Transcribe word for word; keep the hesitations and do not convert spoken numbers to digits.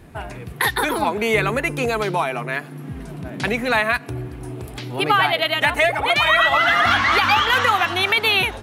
ซึ่งของดีเราไม่ได้กินกันบ่อยๆหรอกนะอันนี้คืออะไรฮะพี่บอยเดี๋ยวเดี๋ยวอย่าเทกับพี่บอยครับผมอย่าอมแล้วดูแบบนี้ไม่ดี